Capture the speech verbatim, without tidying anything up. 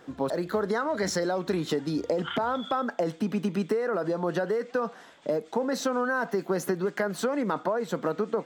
Ricordiamo che sei l'autrice di El Pam Pam e il Tipi Tipitero, l'abbiamo già detto. Eh, come sono nate queste due canzoni, ma poi soprattutto